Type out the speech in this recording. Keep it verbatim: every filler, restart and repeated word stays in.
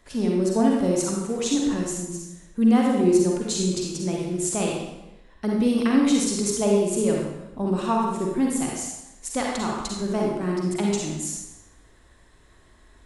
Kian was one of those unfortunate persons who never lose an opportunity to make a mistake, and being anxious to display his zeal on behalf of the princess, stepped up to prevent Brandon's entrance.